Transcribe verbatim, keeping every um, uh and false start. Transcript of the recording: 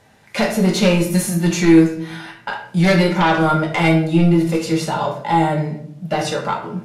cut to the chase, this is the truth, you're the problem, and you need to fix yourself, and that's your problem.